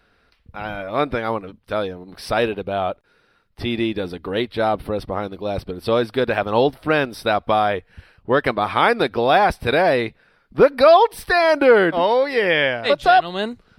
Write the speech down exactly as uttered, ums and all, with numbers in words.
Uh, one thing I want to tell you I'm excited about, T D does a great job for us behind the glass, but it's always good to have an old friend stop by working behind the glass today. The Gold Standard. Oh, yeah. Hey, What's gentlemen. Up?